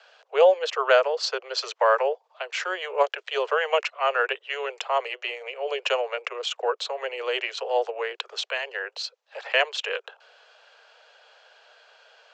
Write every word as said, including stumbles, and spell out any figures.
"Well, Mister Rattle," said Missus Bartle, "I'm sure you ought to feel very much honored at you and Tommy being the only gentlemen to escort so many ladies all the way to the Spaniards at Hampstead."